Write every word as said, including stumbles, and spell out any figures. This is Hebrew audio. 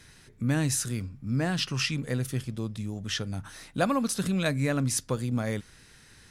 מאה ועשרים, מאה ושלושים אלף יחידות דיור בשנה. למה לא מצליחים להגיע למספרים האלה?